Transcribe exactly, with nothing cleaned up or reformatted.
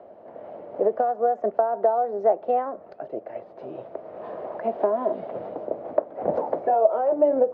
If it costs less than five dollars, does that count? I'll take iced tea. Okay, fine. So I'm in the